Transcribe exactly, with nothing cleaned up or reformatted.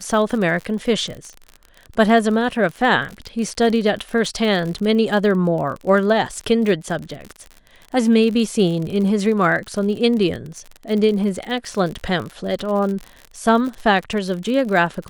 South American fishes. But as a matter of fact, he studied at first hand many other more or less kindred subjects, as may be seen in his remarks on the Indians and in his excellent pamphlet on Some Factors of Geographical